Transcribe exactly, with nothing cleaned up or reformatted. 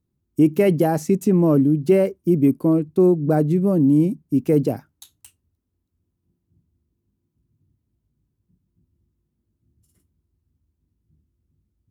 Ìkẹjà City Mall jẹ́ ibì kan tó gbajúmọ̀ ní Ìkẹjà.